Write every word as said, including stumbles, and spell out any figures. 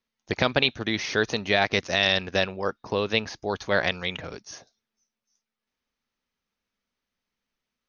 The company produced shirts and jackets and then work clothing, sportswear, and raincoats.